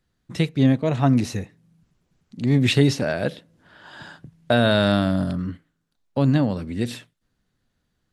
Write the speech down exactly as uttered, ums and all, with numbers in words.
Tek bir yemek var, hangisi? Gibi bir şeyse eğer, eee, o ne olabilir?